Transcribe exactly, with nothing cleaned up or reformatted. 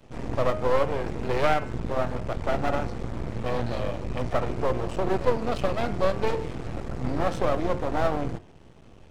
para poder desplegar todas nuestras cámaras en, eh, en territorio, sobre todo en una zona donde no se había tomado